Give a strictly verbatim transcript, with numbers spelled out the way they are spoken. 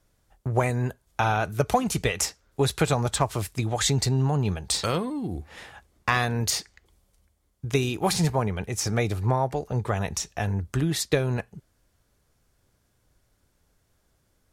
when uh, the pointy bit was put on the top of the Washington Monument. Oh. And the Washington Monument, it's made of marble and granite and bluestone